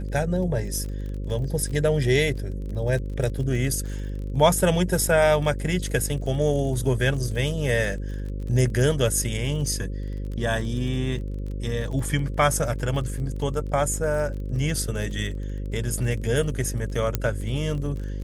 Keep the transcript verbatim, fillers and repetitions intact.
Tá, não, mas vamos conseguir dar um jeito, não é para tudo isso. Mostra muito essa, uma crítica, assim, como os governos vêm é, negando a ciência, e aí é, o filme passa, a trama do filme toda passa nisso, né, de eles negando que esse meteoro tá vindo,